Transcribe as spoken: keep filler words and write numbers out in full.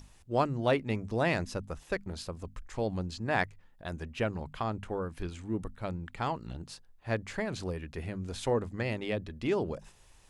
One lightning glance at the thickness of the patrolman's neck and the general contour of his rubicund countenance had translated to him the sort of man he had to deal with.